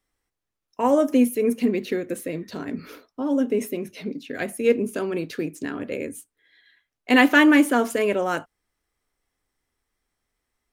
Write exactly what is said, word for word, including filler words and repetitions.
All of these things can be true at the same time. All of these things can be true. I see it in so many tweets nowadays, and I find myself saying it a lot.